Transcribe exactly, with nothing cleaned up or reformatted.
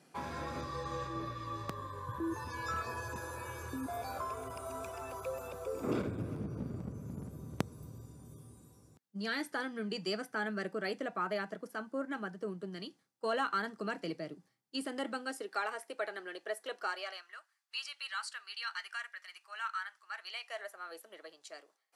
న్యాయస్థానం నుండి దేవస్థానం వరకు రైతుల పాదయాత్రకు సంపూర్ణ మద్దతు ఉంటుందని కోలా ఆనంద్ కుమార్ తెలిపారు. ఈ సందర్భంగా శ్రీకాళహస్తి పట్టణంలోని ప్రెస్ క్లబ్ కార్యాలయంలో బీజేపీ రాష్ట్ర మీడియా అధికార ప్రతినిధి కోలా ఆనంద్ కుమార్ విలేకరుల సమావేశం నిర్వహించారు.